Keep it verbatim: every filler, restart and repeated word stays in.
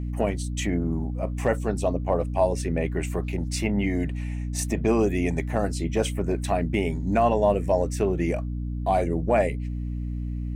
points to a preference on the part of policymakers for continued stability in the currency just for the time being. Not a lot of volatility either way.